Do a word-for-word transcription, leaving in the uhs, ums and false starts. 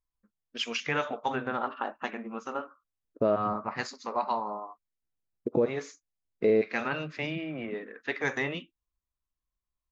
مش مشكله في مقابل ان انا الحق الحاجه دي مثلا. فبحسه بصراحه كويس. إيه كمان في فكره تاني،